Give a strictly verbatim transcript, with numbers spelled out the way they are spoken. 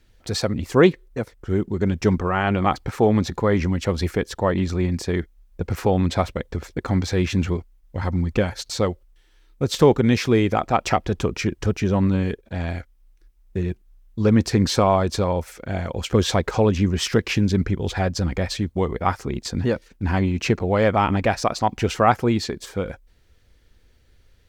to seventy-three. Yep. We're going to jump around, and that's performance equation, which obviously fits quite easily into the performance aspect of the conversations we're, we're having with guests. So let's talk initially, that that chapter touch, touches on the uh, the limiting sides of, uh, or I suppose, psychology restrictions in people's heads. And I guess you've worked with athletes and, yep. and how you chip away at that. And I guess that's not just for athletes, it's for